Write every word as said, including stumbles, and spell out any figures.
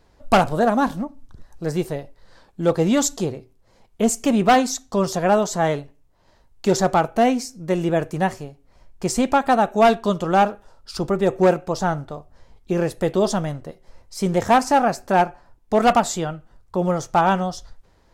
para poder amar, ¿no? Les dice, lo que Dios quiere es que viváis consagrados a Él, que os apartéis del libertinaje, que sepa cada cual controlar su propio cuerpo santo y respetuosamente, sin dejarse arrastrar por la pasión como los paganos